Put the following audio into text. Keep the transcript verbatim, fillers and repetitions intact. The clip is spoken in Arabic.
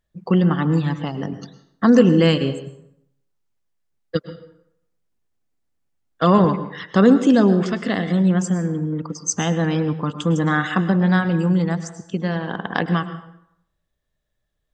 بكل معانيها فعلا. الحمد لله يا ستي. اه، طب انتي لو فاكرة اغاني مثلا اللي كنت بتسمعيها زمان وكرتونز، انا حابة ان انا اعمل يوم لنفسي كده اجمع